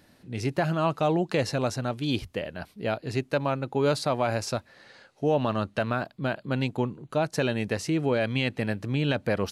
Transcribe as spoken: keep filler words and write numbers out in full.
niin sitten hän alkaa lukea sellaisena viihteenä. Ja, ja sitten mä oon niin jossain vaiheessa huomannut, että mä, mä, mä niin kuin katselen niitä sivuja ja mietin, että millä perusteella